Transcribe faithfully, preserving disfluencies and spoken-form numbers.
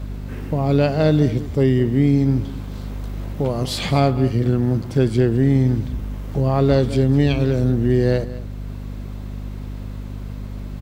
وعلى آله الطيبين وأصحابه المنتجبين وعلى جميع الأنبياء